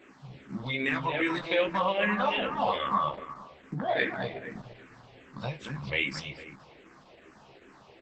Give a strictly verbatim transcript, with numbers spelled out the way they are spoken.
we never, never really fell behind at all. Right. That's amazing.